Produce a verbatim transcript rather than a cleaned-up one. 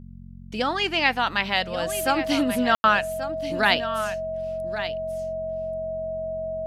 The only thing I thought in my head was something's not right. Something's not right.